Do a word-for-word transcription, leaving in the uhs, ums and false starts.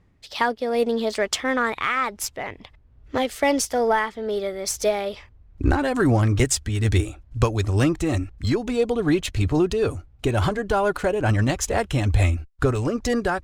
calculating his return on ad spend. My friends still laugh at me to this day. Not everyone gets B two B, but with LinkedIn, you'll be able to reach people who do. Get a one hundred dollars credit on your next ad campaign. Go to linkedin dot